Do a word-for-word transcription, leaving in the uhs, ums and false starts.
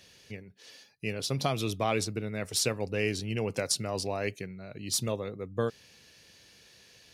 And, you know, sometimes those bodies have been in there for several days and you know what that smells like. And uh, you smell the, the burnt